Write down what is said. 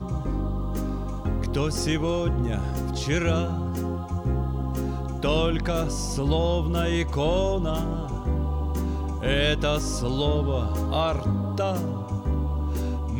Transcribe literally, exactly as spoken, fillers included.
Кто сегодня, вчера, только словно икона, это слово арта